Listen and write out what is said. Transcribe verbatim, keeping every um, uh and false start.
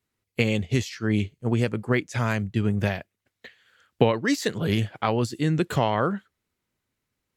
and history, and we have a great time doing that. But recently, I was in the car